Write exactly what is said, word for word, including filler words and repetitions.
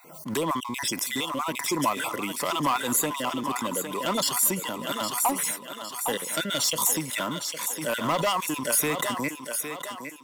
دائما بنناشد فيه، انا كثير مع الحريه، فانا مع الانسان يعمل مثل ما بده. انا شخصيا انا انا شخصيا ما بعمل ساكن